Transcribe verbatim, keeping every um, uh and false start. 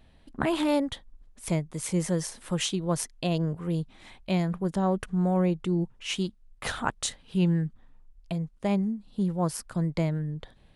"My hand," said the scissors, for she was angry, and without more ado she cut him, and then he was condemned.